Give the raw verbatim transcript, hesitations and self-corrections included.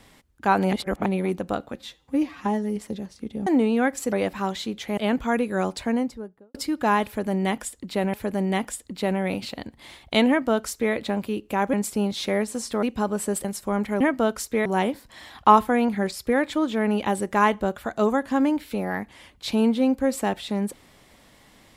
gotten the idea when you read the book, which we highly suggest you do. The New York City of how she trans and party girl turned into a go-to guide for the next gener for the next generation. In her book, Spirit Junkie, Gabrielle Bernstein shares the story publicist transformed her in her book, Spirit Life, offering her spiritual journey as a guidebook for overcoming fear, changing perceptions,